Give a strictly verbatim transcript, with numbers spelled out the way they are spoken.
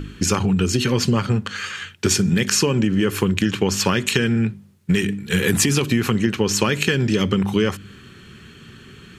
die Sache unter sich ausmachen. Das sind Nexon, die wir von Guild Wars zwei kennen. Nee, äh, N C Soft, die wir von Guild Wars zwei kennen, die aber in Korea